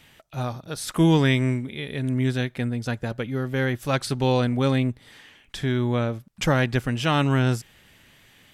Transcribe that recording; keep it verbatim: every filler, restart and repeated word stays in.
uh, a schooling in music and things like that, but you were very flexible and willing to uh, try different genres.